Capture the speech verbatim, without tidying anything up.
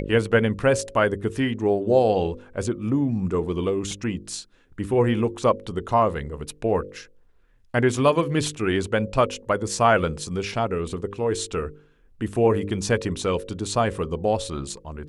He has been impressed by the cathedral wall as it loomed over the low streets before he looks up to the carving of its porch. And his love of mystery has been touched by the silence and the shadows of the cloister before he can set himself to decipher the bosses on its